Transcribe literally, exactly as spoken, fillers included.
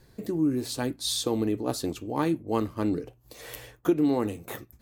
Why do we recite so many blessings? Why one hundred? Good morning.